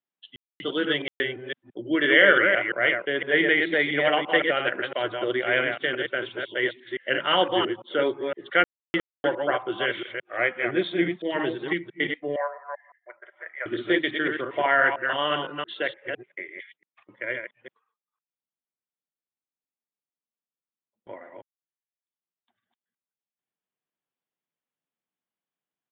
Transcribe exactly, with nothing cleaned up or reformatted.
living in a wooded area, right? They, they may say, you know what, I'll take on that responsibility. I understand the defensible space, and I'll do it. So it's kind of a proposition, all right? And this new form is a two-page form with the signatures required on the second page, okay? All right.